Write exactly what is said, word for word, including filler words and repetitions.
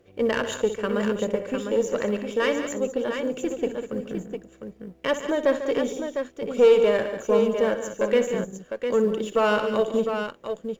in der Abstellkammer hinter der Küche so eine kleine zurückgelassene Kiste gefunden. Erstmal dachte ich, okay, der Vormieter hat es vergessen. Und ich war auch nicht